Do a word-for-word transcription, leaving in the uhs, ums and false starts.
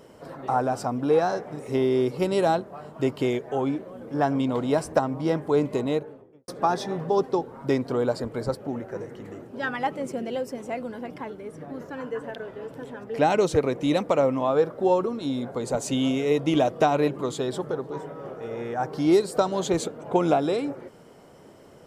a la Asamblea eh, General de que hoy las minorías también pueden tener espacio y voto dentro de las empresas públicas del Quindío. Llama la atención de la ausencia de algunos alcaldes justo en el desarrollo de esta asamblea. Claro, se retiran para no haber quórum y pues así eh, dilatar el proceso, pero pues eh, aquí estamos es, con la ley.